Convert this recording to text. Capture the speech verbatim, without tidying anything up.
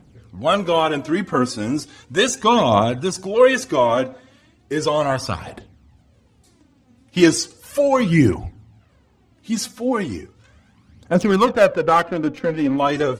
One God in three persons. This God, this glorious God, is on our side. He is for you. He's for you. And so we looked at the doctrine of the Trinity in light of